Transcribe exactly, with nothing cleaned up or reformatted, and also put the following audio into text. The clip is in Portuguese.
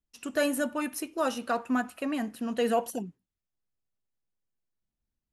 tu tens apoio psicológico automaticamente, não tens opção.